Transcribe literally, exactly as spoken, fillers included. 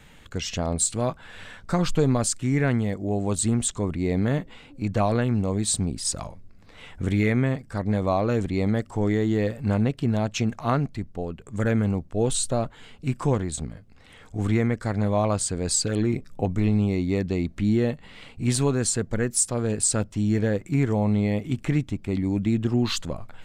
kršćanstva, kao što je maskiranje u ovo zimsko vrijeme i dala im novi smisao. Vrijeme karnevala je vrijeme koje je na neki način antipod vremenu posta i korizme. U vrijeme karnevala se veseli, obilnije jede i pije, izvode se predstave, satire, ironije i kritike ljudi i društva,